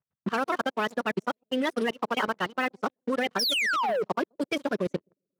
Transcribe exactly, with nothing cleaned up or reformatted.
ভাৰতৰ হাতত পৰাজিত হোৱাৰ পিছত ইংৰাজ অনুৰাগীসকলে আমাক গালি পাৰাৰ পিছত মোৰ দৰে ভাৰতীয় ক্ৰিকেট খেলুৱৈসকল উত্তেজিত হৈ পৰিছিল।